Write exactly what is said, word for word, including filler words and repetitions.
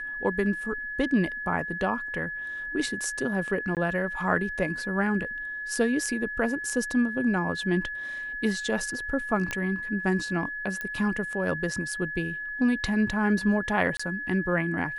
or been forbidden it by the doctor, we should still have written a letter of hearty thanks around it. So you see, the present system of acknowledgment is just as perfunctory and conventional as the counterfoil business would be, only ten times more tiresome and brain-racking.